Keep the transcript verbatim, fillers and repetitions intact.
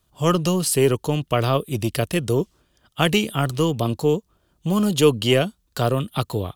ᱦᱚᱲᱫᱚ ᱥᱮᱨᱚᱠᱚᱢ ᱯᱟᱲᱦᱟᱣ ᱤᱫᱤ ᱠᱟᱛᱮᱫ ᱫᱚ ᱟᱹᱰᱤ ᱟᱸᱴ ᱫᱚ ᱵᱟᱝᱠᱚ ᱢᱚᱱᱚᱡᱳᱜᱽ ᱜᱮᱭᱟ ᱠᱟᱨᱚᱱ ᱟᱠᱚᱣᱟᱜ